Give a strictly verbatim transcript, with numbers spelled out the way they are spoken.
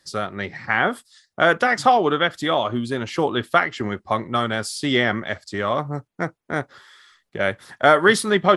certainly have. Uh, Dax Harwood of F T R, who's in a short-lived faction with Punk known as C M F T R. Okay. Uh, recently posted